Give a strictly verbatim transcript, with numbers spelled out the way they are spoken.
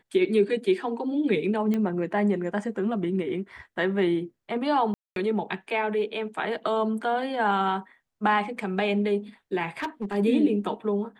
Chị nhiều khi chị không có muốn nghiện đâu, nhưng mà người ta nhìn người ta sẽ tưởng là bị nghiện. Tại vì em biết không, ví dụ như một account đi, em phải ôm tới uh, ba cái campaign đi là khách người ta dí Ừ. liên tục luôn á.